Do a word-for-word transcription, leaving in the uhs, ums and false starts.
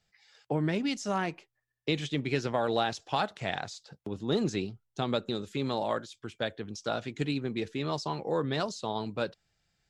Or maybe it's like, interesting because of our last podcast with Lindsay, talking about, you know, the female artist perspective and stuff. It could even be a female song or a male song, but